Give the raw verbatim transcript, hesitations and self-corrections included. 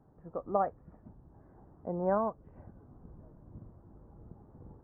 We've got lights in the arch.